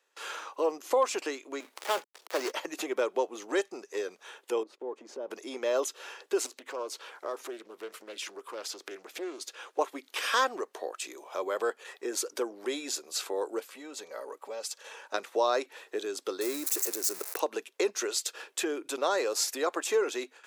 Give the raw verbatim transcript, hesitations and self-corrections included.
Unfortunately, we can't tell you anything about what was written in those forty-seven emails. This is because our Freedom of Information request has been refused. What we can report to you, however, is the reasons for refusing our request and why it is believed it is in the public interest to deny us the opportunity